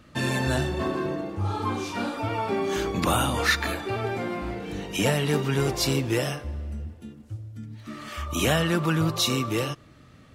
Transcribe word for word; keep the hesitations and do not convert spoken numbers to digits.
Нина, бабушка, я люблю тебя, я люблю тебя.